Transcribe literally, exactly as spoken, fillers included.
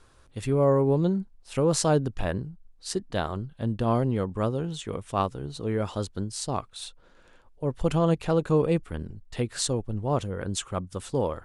If you are a woman, throw aside the pen, sit down, and darn your brother's, your father's, or your husband's socks. Or put on a calico apron, take soap and water, and scrub the floor.